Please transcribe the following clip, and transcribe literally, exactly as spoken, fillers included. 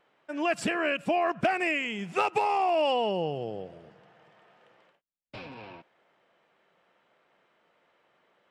And let's hear it for Benny the Bull.